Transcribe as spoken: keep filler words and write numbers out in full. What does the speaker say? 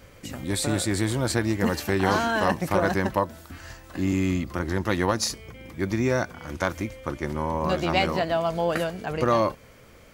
Jo sí, sí, és una sèrie que vaig fer jo ah, fa, fa temps poc i, per exemple, jo vaig, jo diria Antàrtic, perquè no... No t'hi veig allò amb el mogollon, la veritat. Però